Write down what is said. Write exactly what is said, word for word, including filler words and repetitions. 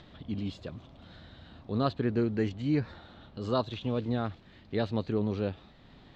и листьям. У нас передают дожди с завтрашнего дня. Я смотрю, он уже